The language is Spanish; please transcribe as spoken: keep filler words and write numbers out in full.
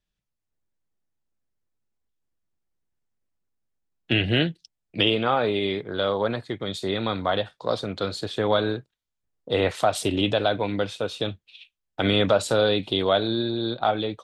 Ujú. Y no, y lo bueno es que coincidimos en varias cosas, entonces eso igual eh, facilita la conversación. A mí me pasó de que igual hablé